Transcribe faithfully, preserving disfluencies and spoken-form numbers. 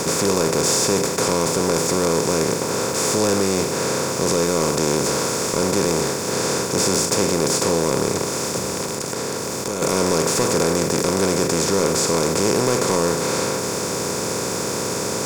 I feel like a sick cough in my throat, like phlegmy. I was like, oh dude, I'm getting, this is taking its toll on me. But I'm like, fuck it, I need the, I'm gonna get these drugs. So I get in my car,